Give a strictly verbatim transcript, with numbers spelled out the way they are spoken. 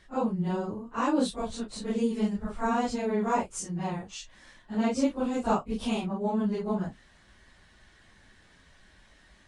Oh no, I was brought up to believe in the proprietary rights in marriage, and I did what I thought became a womanly woman.